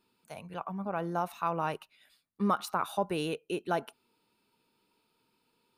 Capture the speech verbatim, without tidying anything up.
thing. Be like, oh my God, I love how like much that hobby, it like